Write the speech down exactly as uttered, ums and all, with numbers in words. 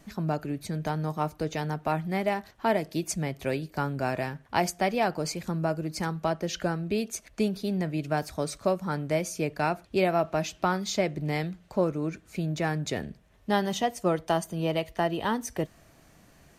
Խմբագրություն տանող ավտոճանապարհները, հարակից մետրոյի կանգառը։ Այս տարի Ակոսի խմբագրության պատշգամբից Դինքին նվիրված խոսքով հանդես եկավ իրավապաշտպան Շեբնեմ Քորուր Ֆինջանջն։ Նա նշեց, որ տասներեք տարի անց